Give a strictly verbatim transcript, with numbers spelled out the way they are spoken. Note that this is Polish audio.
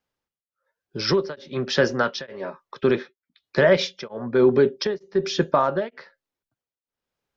Rzucać im przeznaczenia, których treścią byłby czysty przypadek?